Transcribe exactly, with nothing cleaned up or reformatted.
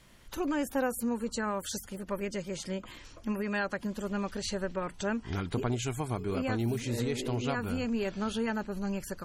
Trudno jest teraz mówić o wszystkich wypowiedziach, jeśli mówimy o takim trudnym okresie wyborczym. No, ale to pani szefowa była, ja, pani musi zjeść tą żabę. Ja wiem jedno, że ja na pewno nie chcę